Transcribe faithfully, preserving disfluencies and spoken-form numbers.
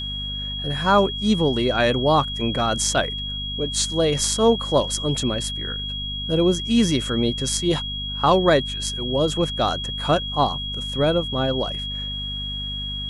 and how evilly I had walked in God's sight, which lay so close unto my spirit, that it was easy for me to see how righteous it was with God to cut off the thread of my life,